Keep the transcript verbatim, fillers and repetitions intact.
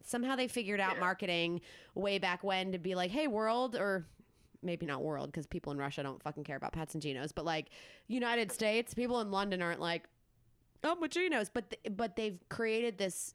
somehow they figured out yeah. marketing way back when to be like, hey, world, or maybe not world, because people in Russia don't fucking care about Pats and Ginos, but like United States, people in London aren't like, oh, but Ginos. But, th- but they've created this